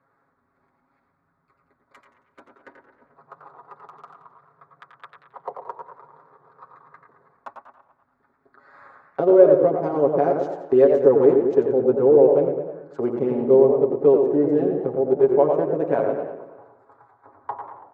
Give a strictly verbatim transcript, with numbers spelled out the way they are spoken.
Now that we have the front panel attached, the extra weight should hold the door open so we can go and put the Phillips screws in to hold the dishwasher to the cabinet.